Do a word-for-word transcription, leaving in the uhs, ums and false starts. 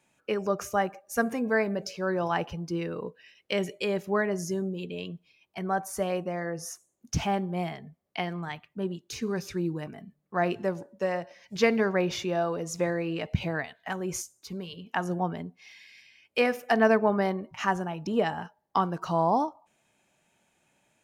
it looks like something very material I can do is if we're in a Zoom meeting and let's say there's ten men and like maybe two or three women, right? The the gender ratio is very apparent, at least to me as a woman. If another woman has an idea on the call,